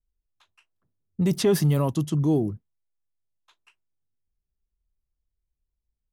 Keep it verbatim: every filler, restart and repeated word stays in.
Ndị Chelsea nyere ọtụtụ goolu.